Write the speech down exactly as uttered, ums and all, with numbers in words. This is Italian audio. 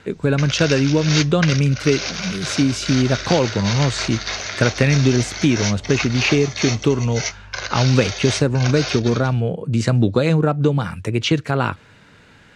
quella manciata di uomini e donne mentre si, si raccolgono, no? si, trattenendo il respiro, una specie di cerchio intorno a un vecchio, osservano un vecchio col ramo di sambuco, è un rabdomante che cerca l'acqua.